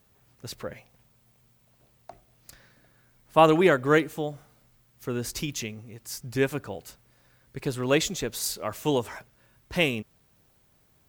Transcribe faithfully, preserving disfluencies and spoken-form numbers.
Let's pray. Father, we are grateful for this teaching. It's difficult because relationships are full of pain.